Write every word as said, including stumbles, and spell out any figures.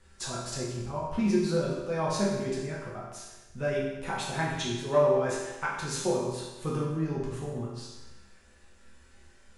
types taking part. Please observe that they are secondary to the acrobats. They catch the handkerchiefs or otherwise act as foils for the real performers.